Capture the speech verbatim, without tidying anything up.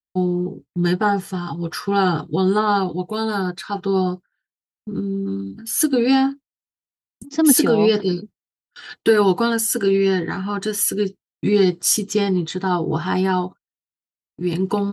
我没办法，我除了我那我关了差不多嗯四个月，这么四个久。月的，对，我关了四个月，然后这四个月期间，你知道我还要员工。